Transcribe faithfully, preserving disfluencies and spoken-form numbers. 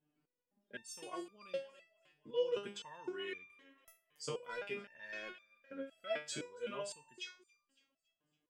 And so I want to load a guitar rig so I can add an effect to it and also control